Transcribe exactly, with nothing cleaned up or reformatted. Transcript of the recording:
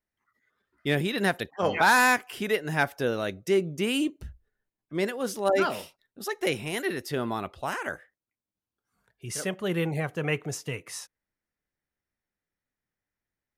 You know, he didn't have to come oh. back. He didn't have to like dig deep. I mean, it was like no. it was like they handed it to him on a platter. He yep. simply didn't have to make mistakes.